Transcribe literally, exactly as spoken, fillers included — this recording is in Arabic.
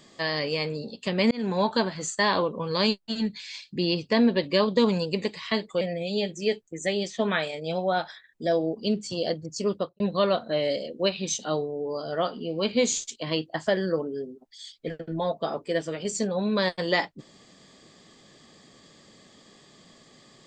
يعني كمان المواقع بحسها او الاونلاين بيهتم بالجوده، وان يجيب لك حاجه كويسه، ان هي ديت زي سمعه. يعني هو لو انت اديتي له تقييم غلط آه، وحش او راي وحش، هيتقفل له ال- الموقع او كده. فبحس ان هم لا.